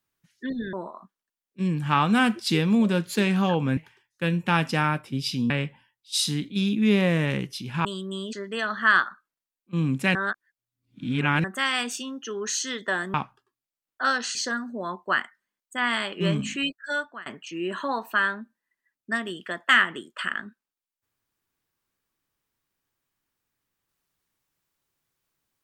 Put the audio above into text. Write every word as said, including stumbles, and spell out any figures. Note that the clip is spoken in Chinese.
嗯嗯，好，那节目的最后，我们跟大家提醒，在十一月几号？妮妮十六号。嗯，在宜兰，在新竹市的二生活馆，在园区科管局后方、嗯、那里一个大礼堂。